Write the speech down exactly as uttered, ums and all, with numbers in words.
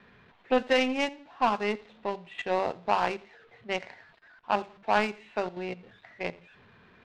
Blodeuyn Paris bownsio faeth cnych alffau ffywyn chyff.